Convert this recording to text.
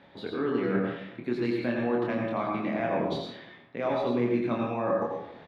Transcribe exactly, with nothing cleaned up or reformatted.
earlier because they spend more time talking to adults. They also may become more